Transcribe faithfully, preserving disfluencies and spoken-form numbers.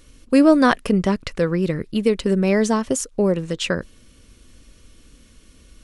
We will not conduct the reader either to the mayor's office or to the church.